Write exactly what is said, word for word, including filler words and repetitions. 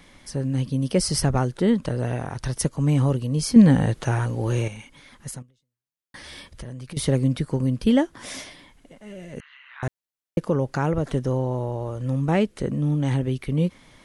Nahikinik ez zabaltu, eta atratzeko mehen hor genizun, eta goe asamblea. Eta handik usera guntuko guntila. Eko lokal bat edo nunbait, nun ehelbeikunik.